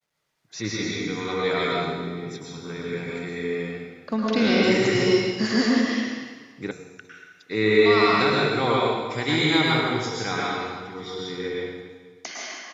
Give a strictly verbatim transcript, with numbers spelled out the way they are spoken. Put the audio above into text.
Sì, sì, sì, devo laureare, insomma, sarebbe anche... Complimenti. Grazie. E Data però carina ma un po' strana, ti posso dire.